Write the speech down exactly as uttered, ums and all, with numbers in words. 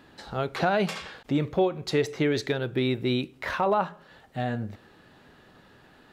Okay, the important test here is going to be the color and